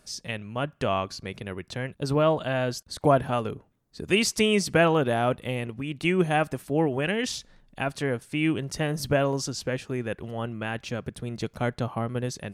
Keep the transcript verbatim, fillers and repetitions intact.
and Mud Dogs making a return, as well as Squad Halu. So these teams battle it out, and we do have the four winners after a few intense battles, especially that one matchup between Jakarta Harmonist and